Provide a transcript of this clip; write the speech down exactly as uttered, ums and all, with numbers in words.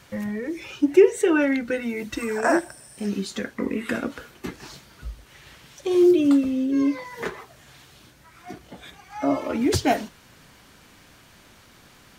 Do so, everybody, or two. Andy's starting to wake up. Andy. Oh, you're sad.